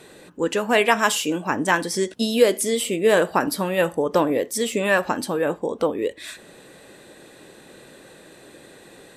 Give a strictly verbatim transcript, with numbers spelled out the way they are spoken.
我就会让它循环，这样就是一月咨询月、缓冲月、活动月，咨询月、缓冲月、活动月。